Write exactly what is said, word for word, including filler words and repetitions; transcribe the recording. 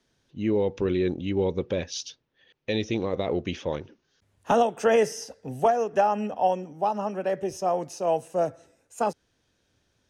You are brilliant. You are the best. Anything like that will be fine. Hello, Chris. Well done on one hundred episodes of uh,